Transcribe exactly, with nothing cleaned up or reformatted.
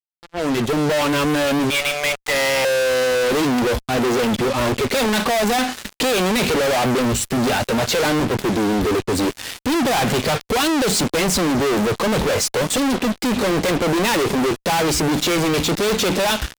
John Bonham, mi viene in mente Ringo ad esempio anche, che è una cosa che non è che loro abbiano studiato, ma ce l'hanno proprio di indole così. In pratica, quando si pensa a un groove come questo, sono tutti contemporanei, con gli ottavi, sedicesimi, eccetera, eccetera,